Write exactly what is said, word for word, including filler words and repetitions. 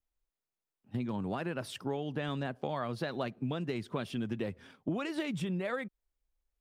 Hang on. Why did I scroll down that far? I was at like Monday's question of the day. What is a generic